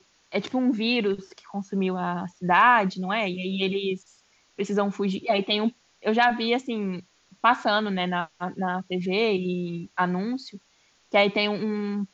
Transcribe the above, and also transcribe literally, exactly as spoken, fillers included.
é tipo um vírus que consumiu a cidade, não é? E aí eles precisam fugir. E aí tem um... Eu já vi, assim, passando, né, na, na T V e anúncio, que aí tem um